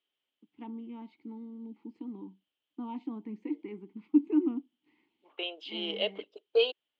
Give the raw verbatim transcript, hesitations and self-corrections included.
Pra mim, eu acho que não, não funcionou. Não acho não, eu tenho certeza que não funcionou. Entendi. É É. porque tem